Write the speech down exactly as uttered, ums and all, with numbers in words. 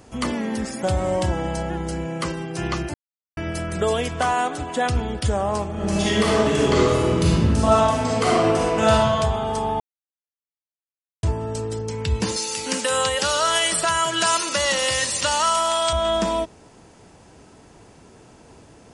Sau đôi tám trăng tròn trên đường vắng đau. Đời ơi sao lắm bề dâu.